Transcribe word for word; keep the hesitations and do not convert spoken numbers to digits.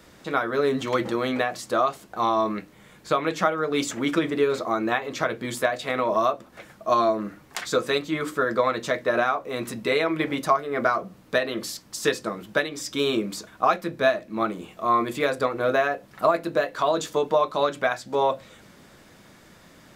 And I really enjoy doing that stuff. Um, so I'm going to try to release weekly videos on that and try to boost that channel up. Um, so thank you for going to check that out. And today I'm going to be talking about betting systems, betting schemes. I like to bet money. Um, if you guys don't know that, I like to bet college football, college basketball,